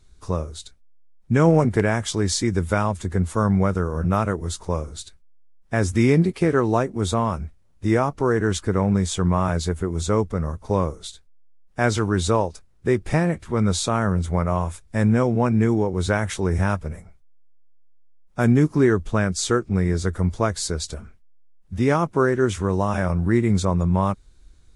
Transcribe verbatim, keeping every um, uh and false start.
closed. No one could actually see the valve to confirm whether or not it was closed. As the indicator light was on, the operators could only surmise if it was open or closed. As a result, they panicked when the sirens went off, and no one knew what was actually happening. A nuclear plant certainly is a complex system. The operators rely on readings on the monitor